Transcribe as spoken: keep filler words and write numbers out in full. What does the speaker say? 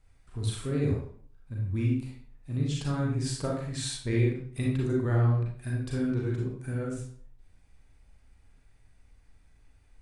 It was frail and weak, and each time he stuck his spade into the ground and turned a little earth,